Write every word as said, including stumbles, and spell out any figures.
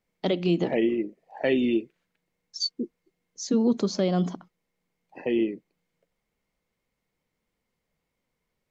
arageyda haye haye si si uu u tusay inanta haye